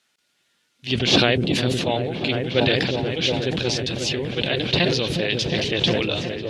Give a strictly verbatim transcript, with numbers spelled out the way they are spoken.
Wir beschreiben die Verformung gegenüber der kanonischen Repräsentation mit einem Tensorfeld, erklärte Ulla.